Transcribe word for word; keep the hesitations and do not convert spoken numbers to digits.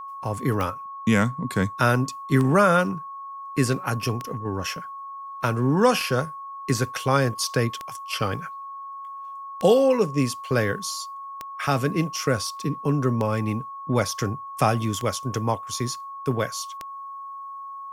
of Iran. Yeah, okay. And Iran is an adjunct of Russia. And Russia is a client state of China. All of these players have an interest in undermining Western values, Western democracies, the West.